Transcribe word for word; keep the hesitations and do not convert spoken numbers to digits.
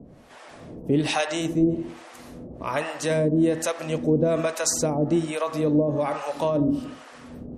في الحديث عن جارية بن قدامة السعدي رضي الله عنه قال: